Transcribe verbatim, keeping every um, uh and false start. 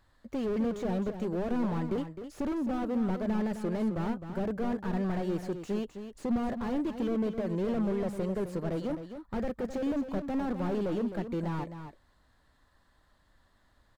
எழுநூற்றி ஐம்பத்தி ஓராம் ஆண்டில் சுருங்பாவின் மகனான சுனென்பா கர்கான் அரண்மனையை சுற்றி சுமார் ஐந்து கிலோமீட்டர் நீளமுள்ள செங்கல் சுவரையும் அதற்கு செல்லும் கொத்தனார் வாயிலையும் கட்டினார்.